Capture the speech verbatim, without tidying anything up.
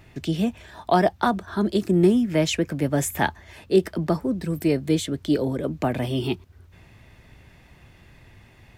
चुकी है और अब हम एक नई वैश्विक व्यवस्था, एक बहुध्रुवीय विश्व की ओर बढ़ रहे हैं।